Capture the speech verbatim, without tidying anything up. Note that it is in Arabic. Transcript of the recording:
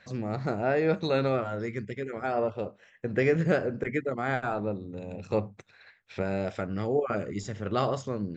اسمع ايوه، الله ينور عليك، انت كده معايا على خط. انت كده انت كده معايا على الخط. ف... فان هو يسافر لها اصلا